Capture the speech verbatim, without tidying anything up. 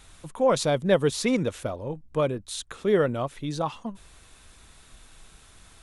Of course, I've never seen the fellow, but it's clear enough he's a hunk.